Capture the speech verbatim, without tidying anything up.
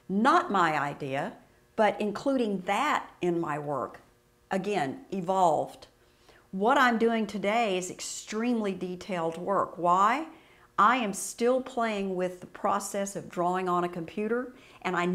Not my idea, but including that in my work, again, evolved. What I'm doing today is extremely detailed work. Why? I am still playing with the process of drawing on a computer, and I